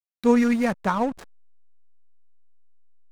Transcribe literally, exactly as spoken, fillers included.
Do you yet doubt?